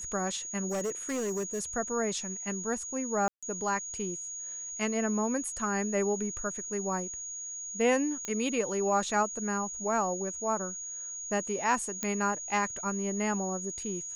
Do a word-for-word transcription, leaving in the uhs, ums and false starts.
toothbrush and wet it freely with this preparation and briskly rub the black teeth, and in a moment's time they will be perfectly white. Then immediately wash out the mouth well with water, that the acid may not act on the enamel of the teeth.